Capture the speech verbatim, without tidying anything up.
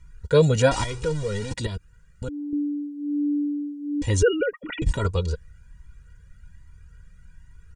म्हाका म्हज्या आयटम वळेरेंतल्यान हेझलनट कुकीज काडपाक जाय.